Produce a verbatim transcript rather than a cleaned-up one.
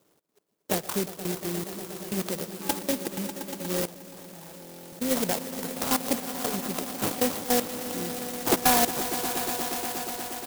that could be either the topic where here's about to talk about, you could get the first part,